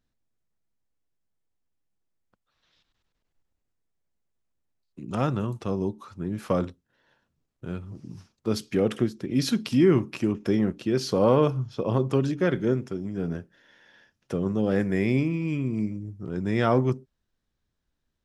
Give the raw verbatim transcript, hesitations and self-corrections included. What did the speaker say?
Ah, não, tá louco, nem me fale. É, das piores coisas que tem. Isso aqui, o que eu tenho aqui é só, só uma dor de garganta ainda, né? Então não é nem, não é nem algo.